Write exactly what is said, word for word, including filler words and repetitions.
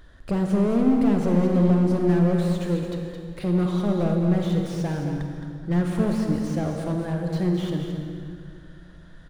Gathering, gathering along the narrow street came a hollow, measured sound, now forcing itself on their attention.